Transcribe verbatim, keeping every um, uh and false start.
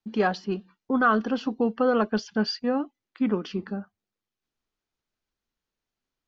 litiasi, un altre s'ocupa de la castració quirúrgica.